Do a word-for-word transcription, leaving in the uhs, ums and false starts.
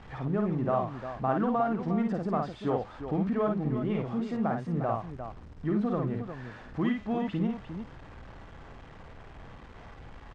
변명입니다. 말로만 국민 찾지 마십시오. 돈 필요한 국민이 훨씬 많습니다. 윤소정님, 부익부 비니